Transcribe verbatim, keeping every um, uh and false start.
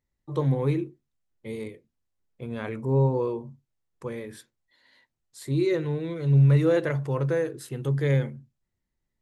automóvil eh, en algo, pues sí, en un, en un medio de transporte, siento que